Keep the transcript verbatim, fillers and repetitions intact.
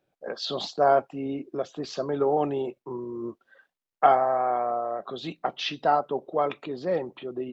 eh, sono stati la stessa Meloni, mhmm, ha così ha citato qualche esempio dei